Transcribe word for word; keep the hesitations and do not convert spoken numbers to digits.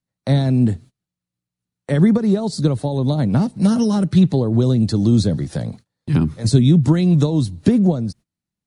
and everybody else is going to fall in line. Not, not a lot of people are willing to lose everything. Yeah. And so you bring those big ones